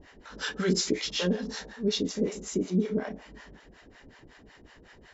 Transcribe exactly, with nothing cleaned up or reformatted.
restriction, which is very silly, right?